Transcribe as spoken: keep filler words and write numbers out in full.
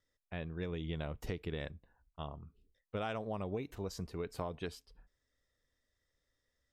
and really, you know, take it in. Um, but I don't want to wait to listen to it, so I'll just